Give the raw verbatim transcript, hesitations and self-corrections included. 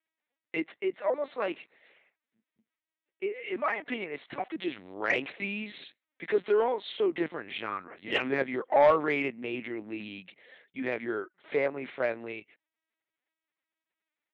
it's it's almost like, in my opinion, it's tough to just rank these because they're all so different genres. You know, you have your R-rated major league, you have your family-friendly.